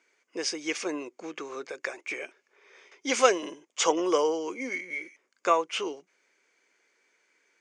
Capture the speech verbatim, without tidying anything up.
那是一份孤独的感觉，一份重楼郁郁高处